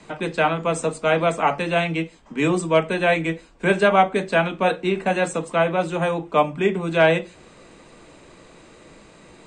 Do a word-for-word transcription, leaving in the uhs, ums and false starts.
आपके चैनल पर सब्सक्राइबर्स आते जाएंगे, व्यूज बढ़ते जाएंगे। फिर जब आपके चैनल पर एक हजार सब्सक्राइबर्स जो है वो कंप्लीट हो जाए